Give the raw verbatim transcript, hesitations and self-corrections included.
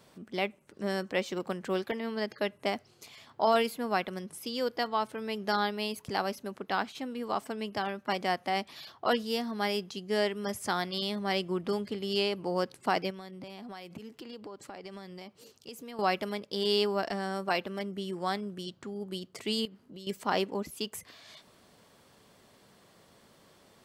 Blood pressure को control करने में मदद करता है। और इसमें विटामिन सी होता है वाफर मकदार में। इसके अलावा इसमें पोटाशियम भी वाफर मकदार में पाया जाता है और ये हमारे जिगर, मसाने, हमारे गुर्दों के लिए बहुत फ़ायदेमंद है, हमारे दिल के लिए बहुत फ़ायदेमंद है। इसमें vitamin A, vitamin B one, B to, B three, B five और सिक्स